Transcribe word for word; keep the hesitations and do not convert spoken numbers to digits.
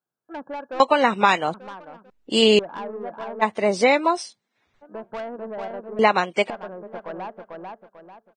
Mezclar todo con las manos. Y las tres yemas, la manteca con el chocolate.